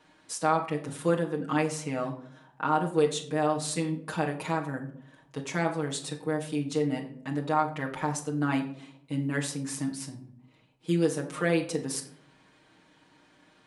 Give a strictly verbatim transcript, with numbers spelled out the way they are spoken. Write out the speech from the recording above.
stopped at the foot of an ice hill, out of which Bell soon cut a cavern. The travelers took refuge in it, and the doctor passed the night in nursing Simpson. He was a prey to the